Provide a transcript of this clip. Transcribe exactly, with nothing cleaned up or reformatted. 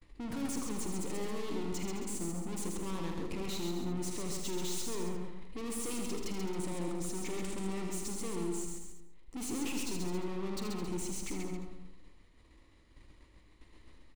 In consequence of his early, intense, and misapplied application in his first Jewish school, he received at ten years old with some dreadful nervous disease. This interested me and I went on with his history.